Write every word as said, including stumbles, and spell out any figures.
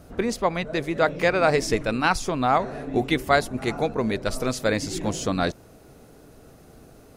Principalmente devido à queda da receita nacional, o que faz com que comprometa as transferências constitucionais.